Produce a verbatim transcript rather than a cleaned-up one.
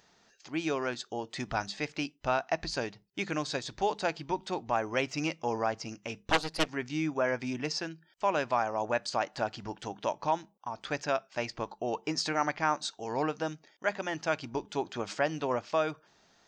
three euros or two pounds fifty per episode. You can also support Turkey Book Talk by rating it or writing a positive review wherever you listen. Follow via our website turkey book talk dot com, our Twitter, Facebook or Instagram accounts, or all of them. Recommend Turkey Book Talk to a friend or a foe.